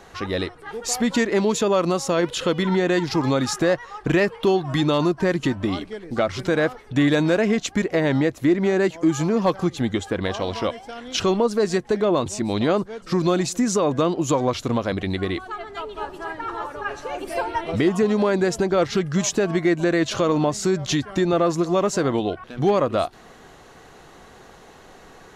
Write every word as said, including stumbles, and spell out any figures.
gəlib. Spiker emosiyalarına sahib çıxa bilməyərək jurnalistə rədd ol, binanı tərk et deyib. Qarşı tərəf deyilənlərə heç bir əhəmiyyət verməyərək özünü haqlı kimi göstərməyə çalışıb. Çıxılmaz vəziyyətdə qalan Simonyan jurnalisti zaldan uzaqlaşdırmaq əmrini verib. Media nümayəndəsinə qarşı güc tətbiq edilərək çıxarılması ciddi narazılıqlara səbəb olub. Bu arada